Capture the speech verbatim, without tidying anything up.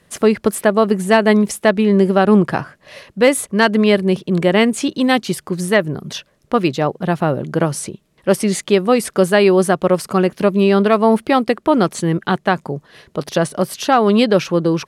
swoich podstawowych zadań w stabilnych warunkach, bez nadmiernych ingerencji i nacisków z zewnątrz, powiedział Rafael Grossi. Rosyjskie wojsko zajęło zaporowską elektrownię jądrową w piątek po nocnym ataku. Podczas ostrzału nie doszło do uszkodzenia